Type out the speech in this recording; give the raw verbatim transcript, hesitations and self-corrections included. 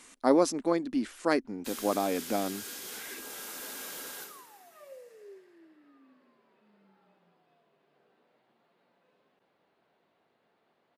I wasn't going to be frightened at what I had done.